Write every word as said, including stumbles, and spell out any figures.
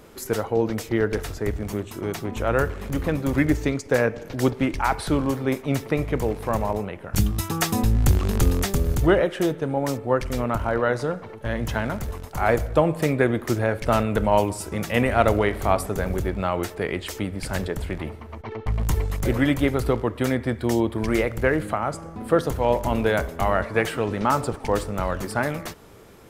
Instead of holding here the facility to each, to each other, you can do really things that would be absolutely unthinkable for a model maker. We're actually at the moment working on a high riser uh, in China. I don't think that we could have done the models in any other way faster than we did now with the H P DesignJet three D. It really gave us the opportunity to, to react very fast, first of all on the, our architectural demands, of course, and our design.